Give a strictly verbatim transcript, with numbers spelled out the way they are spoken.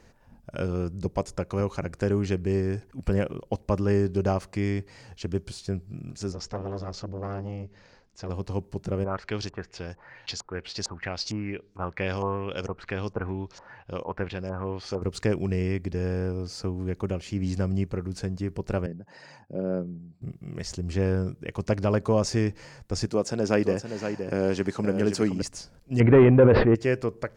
dopad takového charakteru, že by úplně odpadly dodávky, že by prostě se zastavilo zásobování celého toho potravinářského řetězce. Česko je prostě součástí velkého evropského trhu, otevřeného v Evropské unii, kde jsou jako další významní producenti potravin. Myslím, že jako tak daleko asi ta situace nezajde, situace nezajde že bychom neměli že bychom co jíst. Někde jinde ve světě to tak